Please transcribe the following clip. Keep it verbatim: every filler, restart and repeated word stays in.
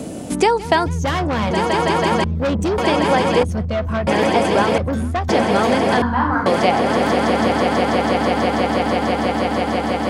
Still felt shy when they do things like this with their partners as well. It was such a moment of memorable day.